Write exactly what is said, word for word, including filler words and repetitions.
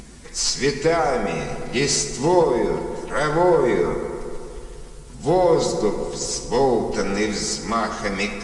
Цветами, листвою, травою, воздух, взболтанный взмахами